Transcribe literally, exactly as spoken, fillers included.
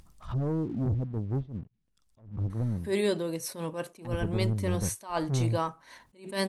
Periodo che sono particolarmente nostalgica. Ripenso